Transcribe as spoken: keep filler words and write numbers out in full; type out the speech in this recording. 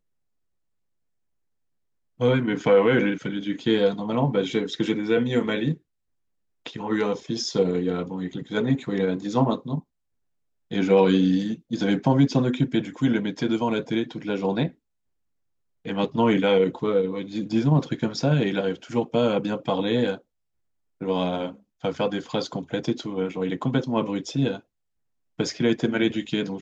Ouais, mais enfin, ouais, il faut l'éduquer euh, normalement. Bah, j'ai- parce que j'ai des amis au Mali qui ont eu un fils euh, il y a, bon, il y a quelques années, qui ont eu dix ans maintenant. Et genre, ils, ils avaient pas envie de s'en occuper. Du coup, ils le mettaient devant la télé toute la journée. Et maintenant, il a euh, quoi, ouais, dix 10 ans, un truc comme ça, et il arrive toujours pas à bien parler, euh, genre, à, à faire des phrases complètes et tout. Ouais. Genre, il est complètement abruti euh, parce qu'il a été mal éduqué. Donc,